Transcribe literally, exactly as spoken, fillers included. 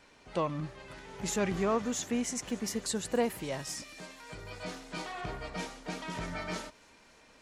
των, της οργιώδους φύσης και της εξωστρέφειας.